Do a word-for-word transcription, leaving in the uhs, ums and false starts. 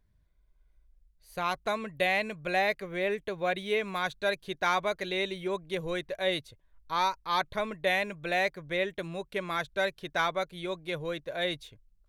सातम डैन black belt वरीय master खिताबक लेल योग्य होइत अछि आ आठम डैन ब्लैक बेल्ट मुख्य मास्टर खिताबक योग्य होइत अछि।